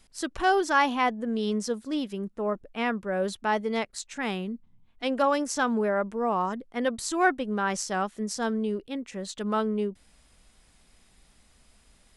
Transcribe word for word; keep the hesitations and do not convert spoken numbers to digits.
Suppose I had the means of leaving Thorpe Ambrose by the next train and going somewhere abroad and absorbing myself in some new interest among new